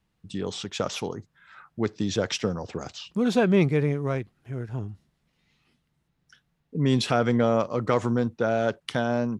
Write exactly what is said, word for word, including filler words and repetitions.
deal successfully with these external threats. What does that mean, getting it right here at home? It means having a, a government that can